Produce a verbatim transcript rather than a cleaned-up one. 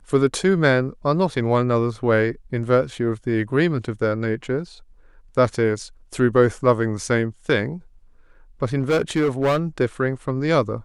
For the two men are not in one another's way in virtue of the agreement of their natures, that is, through both loving the same thing, but in virtue of one differing from the other.